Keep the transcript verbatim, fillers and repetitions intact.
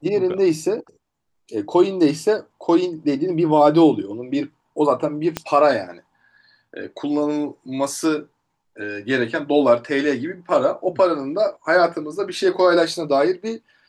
Diğerinde ise e, coin'de ise coin dediğin bir vade oluyor. Onun bir o zaten bir para yani. E, kullanılması e, gereken dolar, T L gibi bir para. O paranın da hayatımızda bir şey kolaylaştığına dair bir